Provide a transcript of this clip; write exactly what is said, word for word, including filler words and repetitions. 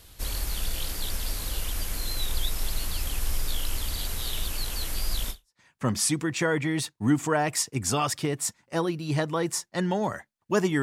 From superchargers, roof racks, exhaust kits, L E D headlights, and more. Whether you're